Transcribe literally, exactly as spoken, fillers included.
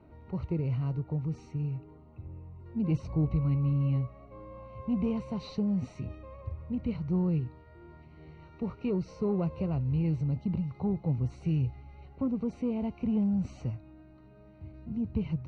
por ter errado com você. Me desculpe, maninha. Me dê essa chance. Me perdoe. Porque eu sou aquela mesma que brincou com você quando você era criança. Me perdoe.